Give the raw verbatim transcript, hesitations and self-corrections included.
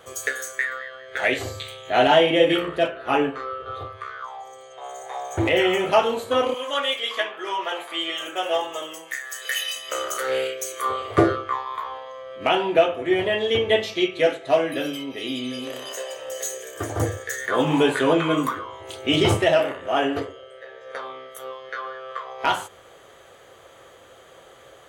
Questa Leine winterkalt. Er hat uns der wonniglichen Blumen viel benommen. Manga grünen Linden steht hier tollen drin. Unbesungen ist der Wald.